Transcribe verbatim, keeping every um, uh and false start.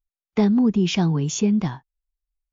但目的尚为先的。